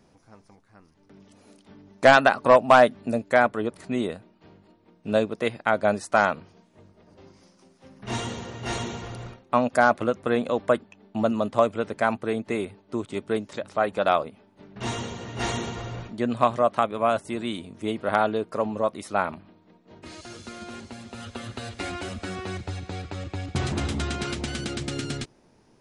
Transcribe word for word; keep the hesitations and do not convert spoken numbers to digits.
សំខាន់សំខាន់ការដាក់ក្របបែកនិងការប្រយុទ្ធគ្នានៅប្រទេសអាហ្គានីស្ថានអង្គការផលិតប្រេងអូពេកមិនបន្ថយផលិតកម្មប្រេងទេទោះជាប្រេងធ្លាក់ថ្លៃក៏ដោយយន្តហោះរដ្ឋាភិបាលស៊ីរីវាយប្រហារលើក្រុមរដ្ឋអ៊ីស្លាម